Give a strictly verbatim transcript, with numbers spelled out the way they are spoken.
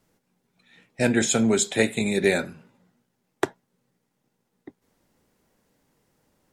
Henderson was taking it in.